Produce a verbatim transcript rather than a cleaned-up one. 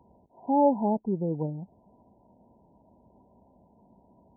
How happy they were.